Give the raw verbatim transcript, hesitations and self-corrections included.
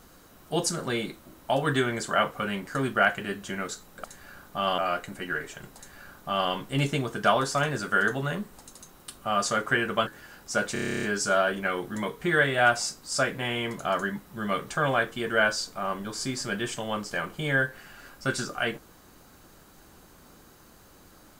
ultimately, all we're doing is we're outputting curly bracketed Junos uh, configuration. Um, anything with a dollar sign is a variable name. Uh, so I've created a bunch such as uh, you know, remote peer A S, site name, uh, re remote internal I P address. Um, you'll see some additional ones down here, such as I